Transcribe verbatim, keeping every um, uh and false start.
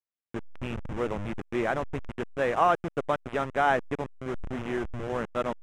the team where they'll need to be. I don't think you just say, oh, it's just a bunch of young guys, give them two or three years more and let them